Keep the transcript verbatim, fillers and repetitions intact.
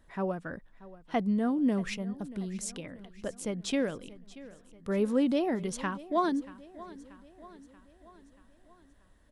however, had no notion of being scared, but said cheerily, "Bravely dared is half won."